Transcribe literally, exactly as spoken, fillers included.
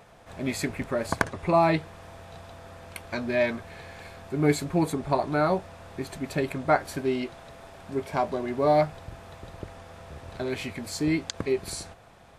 and you simply press apply. And then the most important part now is to be taken back to the, the tab where we were, and as you can see, it's